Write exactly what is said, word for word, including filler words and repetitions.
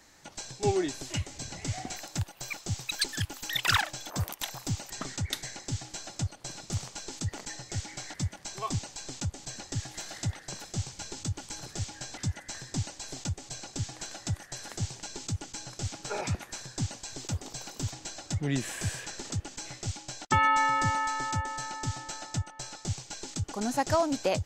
もう無理です。うわっ、無理です。この坂を見て